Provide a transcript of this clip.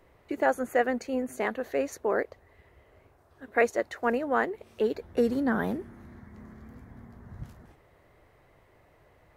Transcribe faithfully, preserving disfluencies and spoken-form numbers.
two thousand seventeen Santa Fe Sport, priced at twenty-one thousand eight hundred eighty-nine dollars.